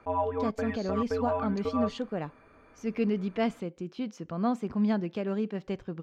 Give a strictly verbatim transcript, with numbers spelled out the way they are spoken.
quatre cents calories, soit un muffin au chocolat. Ce que ne dit pas cette étude, cependant, c'est combien de calories peuvent être